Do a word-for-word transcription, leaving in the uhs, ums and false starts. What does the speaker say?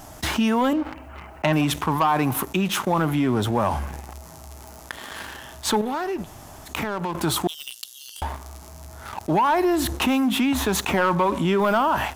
healing, and he's providing for each one of you as well. So why did he care about this world? Why does King Jesus care about you and I?